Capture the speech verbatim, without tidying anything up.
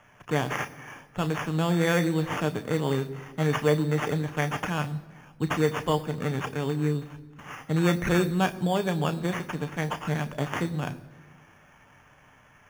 Yes, from his familiarity with southern Italy and his readiness in the French tongue, which he had spoken in his early youth, and he had paid more than one visit to the French camp at Sigma.